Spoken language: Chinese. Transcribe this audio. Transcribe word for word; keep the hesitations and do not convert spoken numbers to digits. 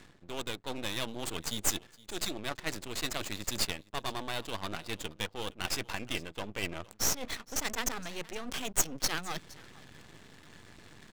很多的功能要摸索机制。究竟我们要开始做线上学习之前，爸爸妈妈要做好哪些准备或哪些盘点的装备呢？是，我想家长们也不用太紧张哦。